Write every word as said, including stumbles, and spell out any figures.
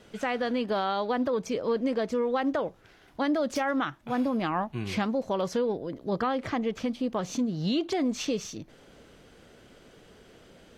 栽的那个豌豆尖，我那个就是豌豆，豌豆尖儿嘛，豌豆苗、嗯、全部活了。所以我我我刚一看这天气预报，心里一阵窃喜。